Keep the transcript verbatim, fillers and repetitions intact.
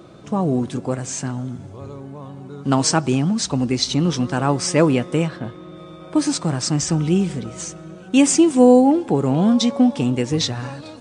a outro coração. Não sabemos como o destino juntará o céu e a terra, pois os corações são livres e assim voam por onde e com quem desejar.